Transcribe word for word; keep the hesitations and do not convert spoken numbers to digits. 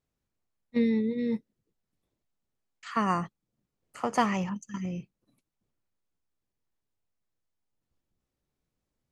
อืมค่ะเข้าใจเข้าใจ